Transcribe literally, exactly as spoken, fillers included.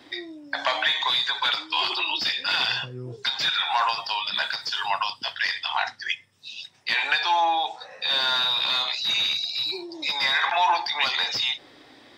Public ಇದು ಬರುತ್ತೋ ಅದನ್ನು ಸಹಿತ ಕನ್ಸಿಡರ್ ಮಾಡುವಂತದನ್ನ ಕನ್ಸಿಡರ್ ಮಾಡುವಂತ ಪ್ರಯತ್ನ ಮಾಡ್ತೀವಿ. ಎರಡನೇದು ಈ ಇನ್ ಎರಡ್ ಮೂರು ತಿಂಗಳಲ್ಲಿ